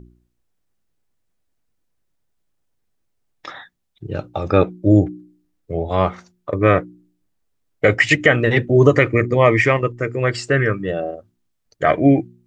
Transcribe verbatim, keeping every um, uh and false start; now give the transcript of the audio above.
Ya aga U. Oha. Aga. Ya küçükken de hep U'da takılırdım abi. Şu anda takılmak istemiyorum ya. Ya U